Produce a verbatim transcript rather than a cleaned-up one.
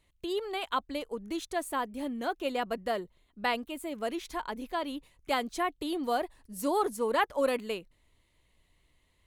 टीमने आपले उद्दिष्ट साध्य न केल्याबद्दल बँकेचे वरिष्ठ अधिकारी त्यांच्या टीमवर जोरजोरात ओरडले.